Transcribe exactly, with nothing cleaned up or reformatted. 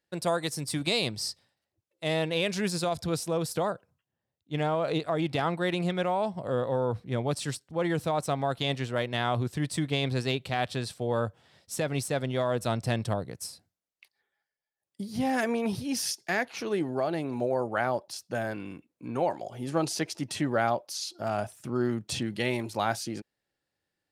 targets in two games. And Andrews is off to a slow start. You know, are you downgrading him at all? Or, or you know, what's your what are your thoughts on Mark Andrews right now, who through two games has eight catches for seventy-seven yards on ten targets? Yeah, I mean, he's actually running more routes than normal. He's run sixty-two routes uh, through two games last season.